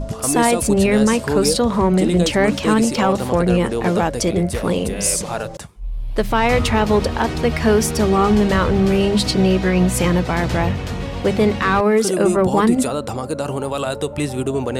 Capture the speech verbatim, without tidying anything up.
sites near my coastal home in Ventura County, California, erupted in flames. The fire traveled up the coast along the mountain range to neighboring Santa Barbara. Within hours, over one